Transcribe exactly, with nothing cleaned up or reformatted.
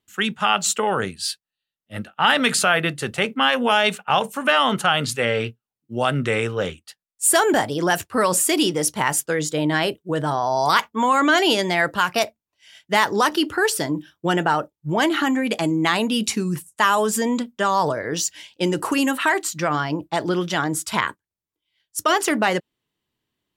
FreePod Stories. And I'm excited to take my wife out for Valentine's Day one day late. Somebody left Pearl City this past Thursday night with a lot more money in their pocket. That lucky person won about one hundred ninety-two thousand dollars in the Queen of Hearts drawing at Little John's Tap. Sponsored by the